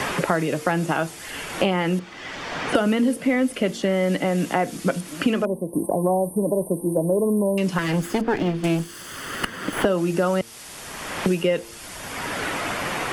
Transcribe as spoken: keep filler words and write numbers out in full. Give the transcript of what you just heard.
party at a friend's house. And so I'm in his parents' kitchen, and I, peanut butter cookies. I love peanut butter cookies. I made them a million times, super easy. So we go in, we get